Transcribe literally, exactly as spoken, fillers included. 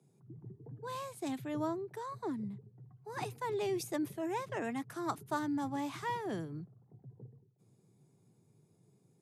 Where's everyone gone? What if I lose them forever and I can't find my way home?